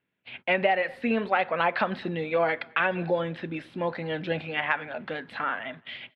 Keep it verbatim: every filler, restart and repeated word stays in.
and that it seems like when I come to New York, I'm going to be smoking and drinking and having a good time.